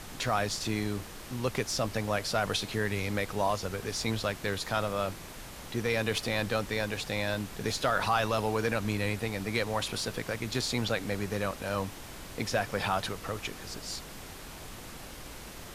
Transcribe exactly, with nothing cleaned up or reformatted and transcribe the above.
tries to look at something like cybersecurity and make laws of it, it seems like there's kind of a, do they understand, don't they understand? Do they start high level where they don't mean anything and they get more specific? Like, it just seems like maybe they don't know exactly how to approach it because it's